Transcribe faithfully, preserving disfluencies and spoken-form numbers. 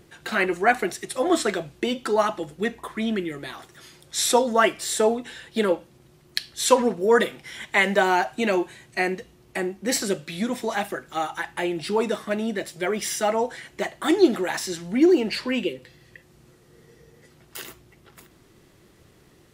kind of reference. It's almost like a big glop of whipped cream in your mouth. So light, so, you know, so rewarding. And, uh, you know, and... And this is a beautiful effort. Uh, I, I enjoy the honey that's very subtle. That onion grass is really intriguing.